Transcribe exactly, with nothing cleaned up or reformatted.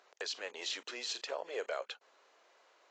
As many as you please to tell me about.